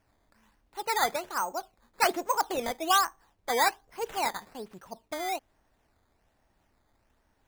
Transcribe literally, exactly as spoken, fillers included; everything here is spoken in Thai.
ให้กันหน่อยแจ้งข่าวก็ใส่ชุดปกติเลยแต่ว่าแต่ว่าให้แขกอะใส่สีคอปเปอร์